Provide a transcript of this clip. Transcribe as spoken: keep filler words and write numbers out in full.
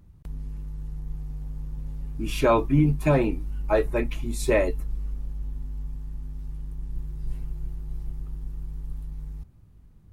"We shall be in time, I think," he said.